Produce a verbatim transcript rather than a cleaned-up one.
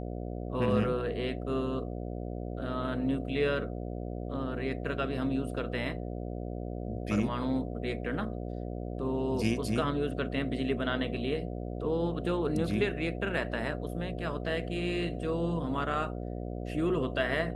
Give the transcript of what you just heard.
हुँ, और हुँ। एक अ, न्यूक्लियर अ, रिएक्टर का भी हम यूज़ करते हैं, जी। परमाणु रिएक्टर ना, तो जी, उसका जी। हम यूज़ करते हैं बिजली बनाने के लिए। तो जो जी। न्यूक्लियर रिएक्टर रहता है उसमें क्या होता है कि जो हमारा फ्यूल होता है